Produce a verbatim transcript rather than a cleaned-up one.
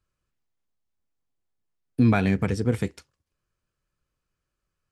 Vale, me parece perfecto.